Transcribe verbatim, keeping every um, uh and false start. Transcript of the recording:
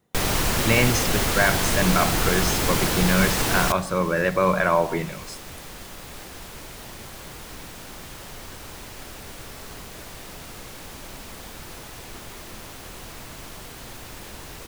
Lanes with ramps and bumpers for beginners are also available at all venues.